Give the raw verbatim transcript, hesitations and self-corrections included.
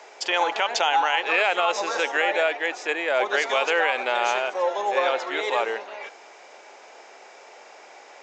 Stanley Cup time, right? Yeah, no, this is a great, uh, great city, uh, great weather, and uh, you know, it's beautiful out here.